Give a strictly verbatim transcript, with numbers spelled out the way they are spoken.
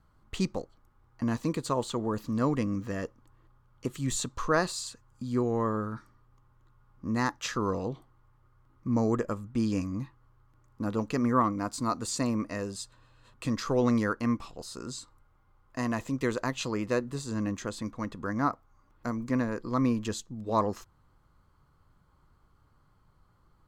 people. And I think it's also worth noting that if you suppress your natural mode of being, now don't get me wrong, that's not the same as controlling your impulses. And I think there's actually, that this is an interesting point to bring up. I'm gonna, let me just waddle.